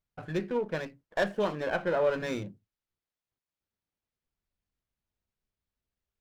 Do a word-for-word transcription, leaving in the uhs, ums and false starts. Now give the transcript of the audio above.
قفلته كانت أسوأ من القفلة الأولانية.